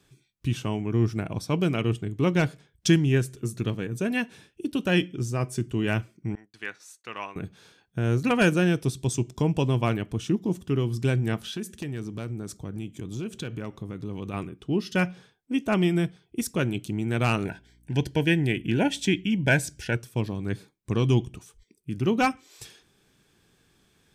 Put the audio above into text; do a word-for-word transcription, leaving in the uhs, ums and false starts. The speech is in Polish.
piszą różne osoby na różnych blogach, czym jest zdrowe jedzenie i tutaj zacytuję dwie strony. Zdrowe jedzenie to sposób komponowania posiłków, który uwzględnia wszystkie niezbędne składniki odżywcze, białko, węglowodany, tłuszcze, witaminy i składniki mineralne w odpowiedniej ilości i bez przetworzonych produktów. I druga,